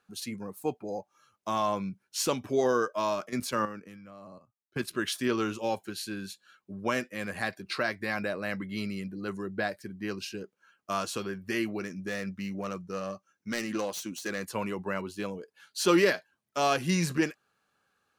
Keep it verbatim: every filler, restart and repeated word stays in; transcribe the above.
receiver in football. Um, some poor uh, intern in uh, Pittsburgh Steelers offices went and had to track down that Lamborghini and deliver it back to the dealership uh, so that they wouldn't then be one of the many lawsuits that Antonio Brown was dealing with. So, yeah, uh, he's been